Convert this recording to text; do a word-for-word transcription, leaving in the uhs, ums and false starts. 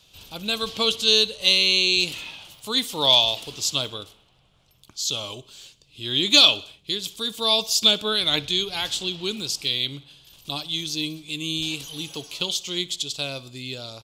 I've never posted a free-for-all with the sniper. So, here you go. Here's a free-for-all with the sniper, and I do actually win this game. Not using any lethal kill streaks, just have the uh,